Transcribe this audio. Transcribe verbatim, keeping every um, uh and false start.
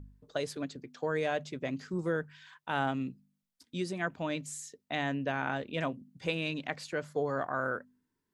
place. We went to Victoria, to Vancouver, um, using our points and, uh, you know, paying extra for our